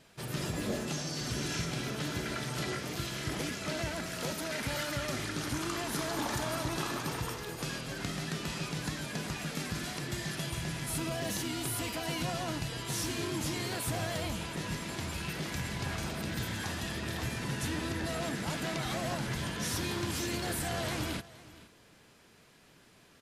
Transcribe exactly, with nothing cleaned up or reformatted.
自分の頭を信じなさい。